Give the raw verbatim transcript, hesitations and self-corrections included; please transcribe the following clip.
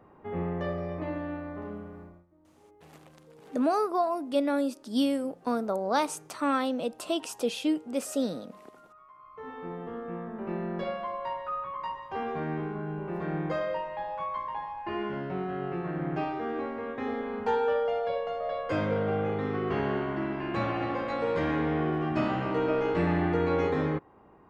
The more organized you are, the less time it takes to shoot the scene.